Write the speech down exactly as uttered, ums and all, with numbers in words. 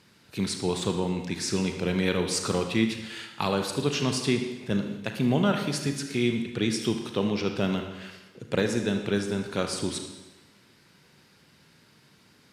akým spôsobom tých silných premiérov skrotiť, ale v skutočnosti ten taký monarchistický prístup k tomu, že ten prezident, prezidentka sú